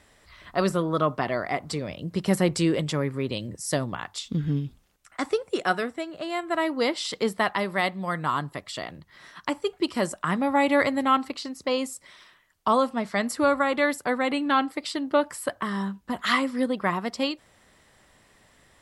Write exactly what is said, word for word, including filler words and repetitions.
I was a little better at doing because I do enjoy reading so much. Mm-hmm. I think the other thing, Anne, that I wish is that I read more nonfiction. I think because I'm a writer in the nonfiction space, all of my friends who are writers are writing nonfiction books, uh, but I really gravitate